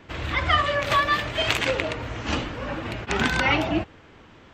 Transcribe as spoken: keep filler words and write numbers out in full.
I thought we were going on fifty. Thank you.